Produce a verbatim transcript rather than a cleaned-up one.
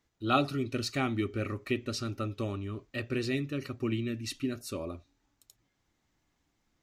L'altro interscambio per Rocchetta Sant'Antonio è presente al capolinea di Spinazzola.